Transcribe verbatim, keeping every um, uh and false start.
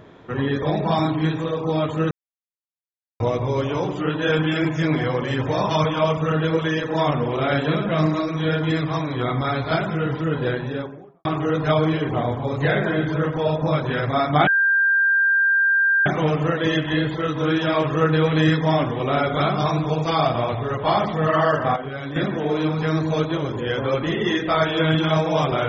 以东方橘子果实，佛陀有世界明清琉璃佛号，药师琉璃光如来应正能觉明恒圆满三世世界业无常之调御上佛天人是佛破解满满。如是力比世尊药师琉璃光如来本行菩萨道是八十二大愿，应如有情所救解的第一大愿，愿我来